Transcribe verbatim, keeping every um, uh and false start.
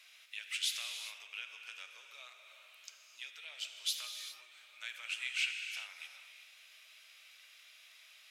Jak przystało na dobrego pedagoga, nie od razu postawił najważniejsze pytanie.